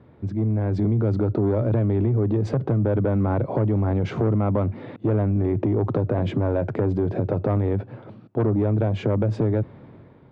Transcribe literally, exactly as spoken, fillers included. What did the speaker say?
Gimnázium igazgatója reméli, hogy szeptemberben már hagyományos formában jelenléti oktatás mellett kezdődhet a tanév. Porogi Andrással beszélget.